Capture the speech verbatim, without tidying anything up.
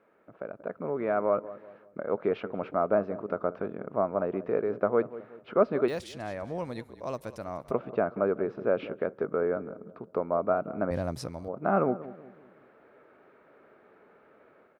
a fejlett technológiával, oké, okay, és akkor most már a benzinkutakat, hogy van, van egy retail rész, de hogy csak azt mondjuk, hogy ezt csinálja a MOL, mondjuk alapvetően a profitjának a nagyobb rész az első kettőből jön, tudtommal, bár nem én elemzem a MOL-t náluk.